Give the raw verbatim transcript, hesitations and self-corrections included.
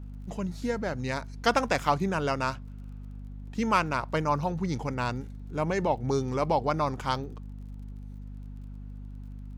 คนเหี้ยแบบเนี้ยก็ตั้งแต่คราวที่นั้นแล้วนะที่มันอะไปนอนห้องผู้หญิงคนนั้นแล้วไม่บอกมึงแล้วบอกว่านอนค้าง